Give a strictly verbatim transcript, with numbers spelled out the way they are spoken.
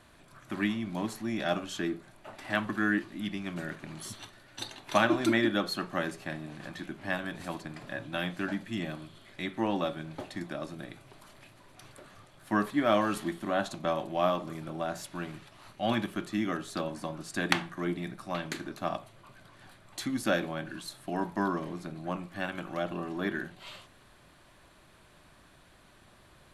Three mostly out-of-shape, hamburger-eating Americans finally made it up Surprise Canyon and to the Panamint Hilton at nine thirty p m April eleventh, two thousand eight. For a few hours we thrashed about wildly in the last spring, only to fatigue ourselves on the steady gradient climb to the top. Two Sidewinders, four Burros, and one Panamint Rattler later,